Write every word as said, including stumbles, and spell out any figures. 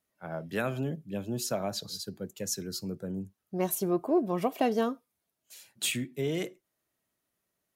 Euh, bienvenue, bienvenue Sarah sur ce podcast Leçons Dopamine. Merci beaucoup, bonjour Flavien. Tu es